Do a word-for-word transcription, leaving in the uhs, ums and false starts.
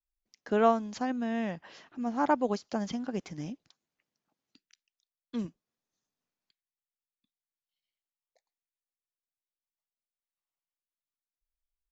그런 삶을 한번 살아보고 싶다는 생각이 드네. 응,